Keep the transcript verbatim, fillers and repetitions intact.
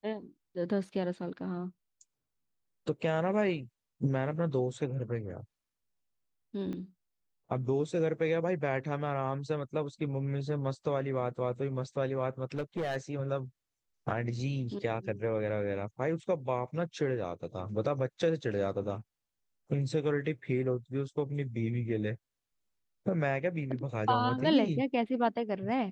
अ, दस ग्यारह साल का, हाँ। तो क्या ना भाई, मैंने अपने दोस्त के घर पे गया। हम्म। अब दोस्त के घर पे गया भाई, बैठा मैं आराम से, मतलब उसकी मम्मी से मस्त वाली बात बात हुई, मस्त वाली बात मतलब कि ऐसी मतलब, आंटी जी क्या कर हम्म। रहे हो वगैरह वगैरह। भाई उसका बाप ना चिढ़ जाता था, बता बच्चे से चिढ़ जाता था। इनसिक्योरिटी फील होती थी उसको अपनी बीवी के लिए। तो मैं क्या बीवी तो भगा जाऊंगा पागल है तेरी। क्या? कैसी बातें कर रहा है?